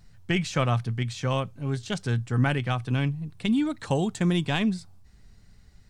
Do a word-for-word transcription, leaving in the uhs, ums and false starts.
Big shot after big shot. It was just a dramatic afternoon. Can you recall too many games